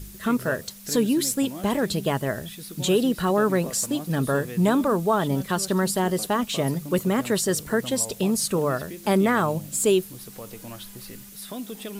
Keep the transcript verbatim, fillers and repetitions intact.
comfort, so you sleep better together. J D Power ranks Sleep Number number one in customer satisfaction with mattresses purchased in-store. And now, save